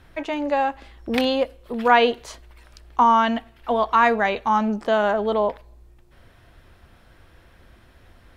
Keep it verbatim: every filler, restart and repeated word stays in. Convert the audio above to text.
Jenga, we write on, well, I write on the little